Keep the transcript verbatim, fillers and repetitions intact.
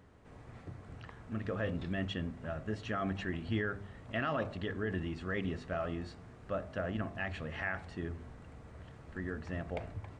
I'm going to go ahead and dimension uh, this geometry to here, and I like to get rid of these radius values, but uh, you don't actually have to for your example.